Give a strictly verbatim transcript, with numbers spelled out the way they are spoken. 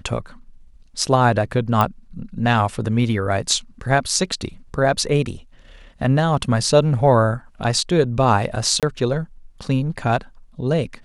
took. Slide I could not now for the meteorites, perhaps sixty, perhaps eighty, and now to my sudden horror I stood by a circular, clean-cut lake.